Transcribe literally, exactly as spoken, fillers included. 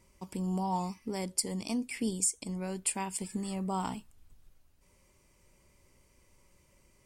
The shopping mall led to an increase in road traffic nearby.